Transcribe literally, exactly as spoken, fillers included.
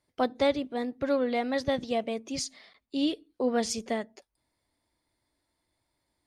pot derivar en problemes de diabetis i obesitat.